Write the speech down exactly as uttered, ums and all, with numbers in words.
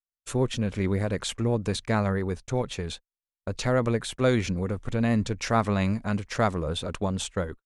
Fortunately we had explored this gallery with torches. A terrible explosion would have put an end to travelling and travellers at one stroke.